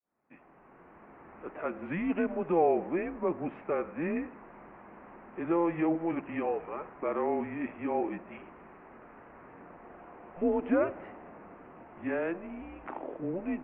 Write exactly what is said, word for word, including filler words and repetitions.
تزریق مداوم و گسترده الی یوم القیامه برای احیاء دین. موجت یعنی خون